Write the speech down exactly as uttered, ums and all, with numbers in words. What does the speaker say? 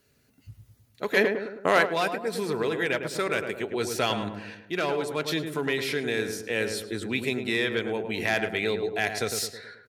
Okay. All right. Well, I think this was a really great episode. I think it was, um, you know, as much information as, as, as we can give and what we had available access